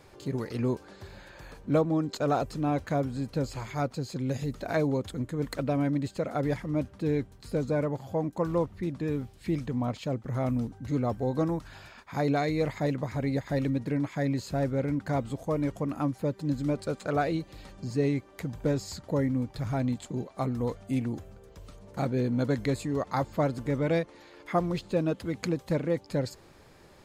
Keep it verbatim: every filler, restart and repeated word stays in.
ኪርውዒሉ ሎሙን ጸላእትና ካብዚ ተሳሓተ ስልሒት ኣይወፁን ክብል ቀዳማይ ሚኒስትር አብይ አሕመድ ተዛረበ ኮንኮሎ ፊድ ፊልድ ማርሻል ብርሃኑ ጁላ ቦገኑ ሓይሊ ኣየር ሓይሊ ባሕሪ ሓይሊ ምድርን ሓይሊ ሳይበርን ካብ ዝኾነ ይኹን ኣንፈት ንዝመፀ ጸላኢ ዘይክበስ ኮይኑ ተሃኒፁ ኣሎ ኢሉ ኣብ መበገሲኡ ዓፋር ዝገበረ ሓሙሽተ ነጥቢ ክልተ ሬክተር